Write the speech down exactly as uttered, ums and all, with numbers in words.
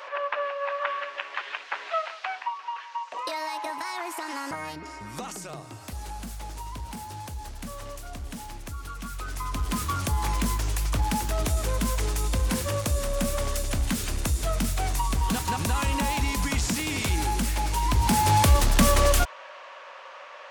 Wasser. nine eighty B C